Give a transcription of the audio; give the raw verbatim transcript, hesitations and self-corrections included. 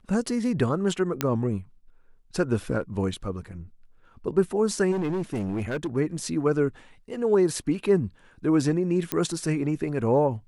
"That's easy done, Mister Montgomery," said the fat-voiced publican. "But before saying anything, we had to wait and see whether, in a way of speaking, there was any need for us to say anything at all.